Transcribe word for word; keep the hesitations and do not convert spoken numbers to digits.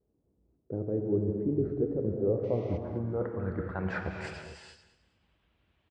Dabei wurden viele Städte und Dörfer geplündert oder gebrandschatzt.